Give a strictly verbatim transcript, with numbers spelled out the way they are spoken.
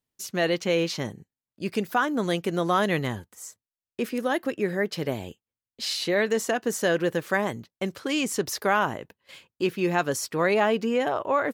meditation. You can find the link in the liner notes. If you like what you heard today, share this episode with a friend, and please subscribe. If you have a story idea or